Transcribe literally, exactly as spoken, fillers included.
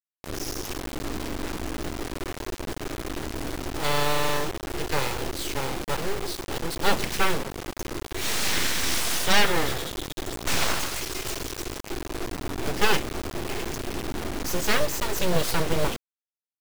Uh, okay, let's try that. It's not the train. Saturn. Okay. Since I'm sensing there's something like